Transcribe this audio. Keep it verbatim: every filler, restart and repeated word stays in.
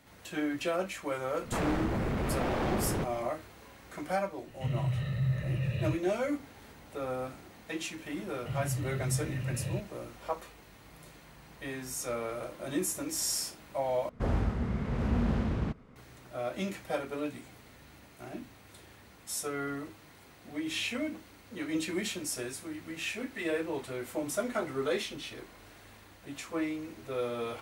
to judge whether two examples are compatible or not. Okay. Now we know the H U P, the Heisenberg uncertainty principle, the H U P, is uh, an instance of uh, incompatibility. Right? So we should, you know, intuition says we, we should be able to form some kind of relationship between the